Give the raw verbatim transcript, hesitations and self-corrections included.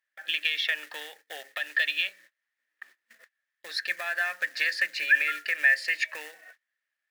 Application को open करिए। उसके बाद आप जिस जीमेल के मैसेज को